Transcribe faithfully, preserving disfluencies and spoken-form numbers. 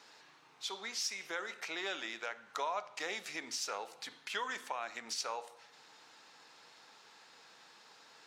So we see very clearly that God gave himself to purify himself